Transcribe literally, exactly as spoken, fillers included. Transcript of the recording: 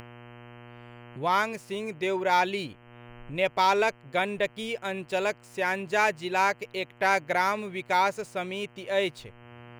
वाङसिङ देउराली नेपालक गण्डकी अञ्चलक स्याङ्जा जिलाक एकटा ग्राम विकास समिति अछि।